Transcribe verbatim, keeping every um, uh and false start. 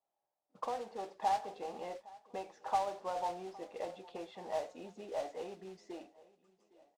According to its packaging, it makes college-level music education as easy as A B C.